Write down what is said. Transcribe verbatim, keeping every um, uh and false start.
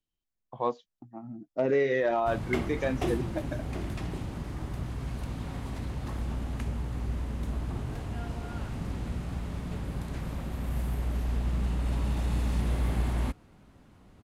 House हाँ हाँ। अरे यार ट्रिप भी कैंसिल।